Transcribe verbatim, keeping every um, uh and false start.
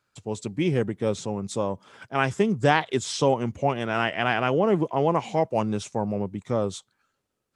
supposed to be here because so and so. And I think that is so important. And I and I and I want to I want to harp on this for a moment because